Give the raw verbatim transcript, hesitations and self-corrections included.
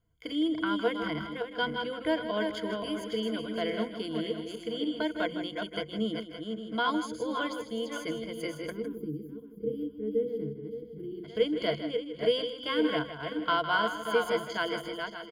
screen आवर्धन computer और छोटे स्क्रीन उपकरणों के लिए स्क्रीन पर पढ़ने की तकनीक, mouse over speed synthesis, printer, Braille camera, आवाज से संचालित